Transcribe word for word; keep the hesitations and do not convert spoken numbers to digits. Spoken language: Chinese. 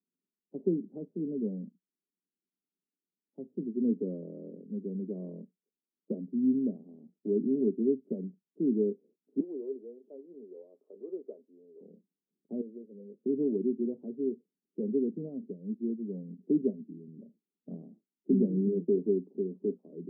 它会它是那种，它是不是那个那个那叫转基因的啊？我因为我觉得转这个植物油里边像玉米油啊，很多都是转基因油，还有一些什么，所以说我就觉得还是选这个尽量选一些这种非转基因的啊，非转基因的会会会会好一点。